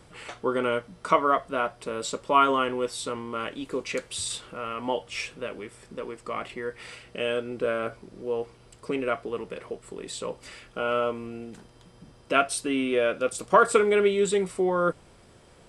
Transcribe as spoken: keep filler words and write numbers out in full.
We're going to cover up that uh, supply line with some uh, EcoChips uh, mulch that we've that we've got here, and uh, we'll clean it up a little bit, hopefully. So um, that's the uh, that's the parts that I'm going to be using for